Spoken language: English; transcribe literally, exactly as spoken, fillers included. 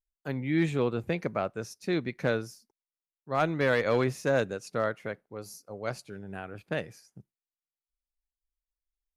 unusual to think about this too, because Roddenberry always said that Star Trek was a Western in outer space.